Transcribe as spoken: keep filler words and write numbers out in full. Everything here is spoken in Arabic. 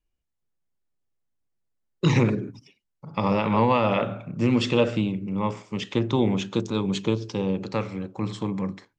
اه لا، ما هو دي المشكلة فيه، ان هو في مشكلته ومشكلة ومشكلة بيتر كول سول برضه.